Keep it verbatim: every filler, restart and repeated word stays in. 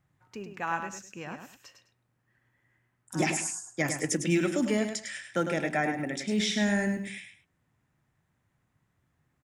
Die Goddess gift? Yes, yes, it's a beautiful gift. They'll get a guided meditation.